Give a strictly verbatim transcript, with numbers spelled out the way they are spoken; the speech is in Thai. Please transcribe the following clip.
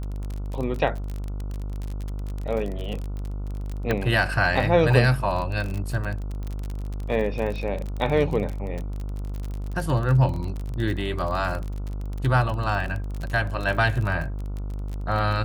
คนรู้จักอะไรอย่างนี้ อืเก็บมขยะขายอ่ะถ้าเป็นไม่คุได้ณก็ขอเงินใช่ไหมเออใช่ใช่อ่ะถ้าเป็นคุณอ่ะทำไงถ้าสมมติเป็นผมอยู่ดีแบบว่าที่บ้านล้มละลายนะแล้วกลายเป็นคนไร้บ้านขึ้นมาเอ่อ